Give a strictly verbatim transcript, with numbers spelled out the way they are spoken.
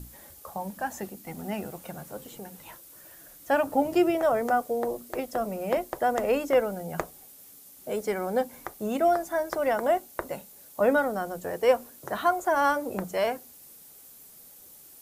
건가스기 때문에 이렇게만 써주시면 돼요. 자, 그럼 공기비는 얼마고? 일 점 일. 그 다음에 에이 제로는요? 에이 제로는 이론 산소량을 네, 얼마로 나눠줘야 돼요? 자, 항상 이제